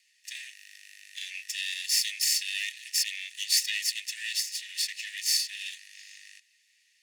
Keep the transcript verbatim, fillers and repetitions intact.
And uh, since uh, it's in each state's interest to secure its uh,